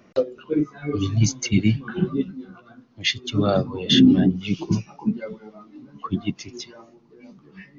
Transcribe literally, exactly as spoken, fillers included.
Minisitiri Mushikiwabo yashimangiye ko ku giti cye